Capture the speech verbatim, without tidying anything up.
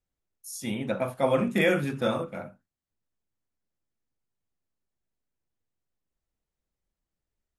Sim, dá pra ficar o ano inteiro visitando, cara.